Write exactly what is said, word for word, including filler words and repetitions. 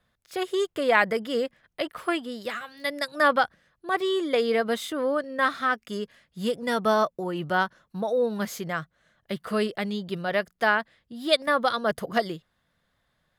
ꯆꯍꯤ ꯀꯌꯥꯗꯒꯤ ꯑꯩꯈꯣꯏꯒꯤ ꯌꯥꯝꯅ ꯅꯛꯅꯕ ꯃꯔꯤ ꯂꯩꯔꯕꯁꯨ ꯅꯍꯥꯛꯀꯤ ꯌꯦꯛꯅꯕ ꯑꯣꯏꯕ ꯃꯑꯣꯡ ꯑꯁꯤꯅ ꯑꯩꯈꯣꯏ ꯑꯅꯤꯒꯤ ꯃꯔꯛꯇ ꯌꯦꯠꯅꯕ ꯑꯃ ꯊꯣꯛꯍꯜꯂꯤ꯫